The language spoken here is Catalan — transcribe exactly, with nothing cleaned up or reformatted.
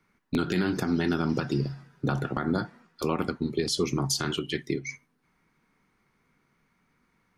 No tenen cap mena d'empatia, d'altra banda, a l'hora de complir els seus malsans objectius.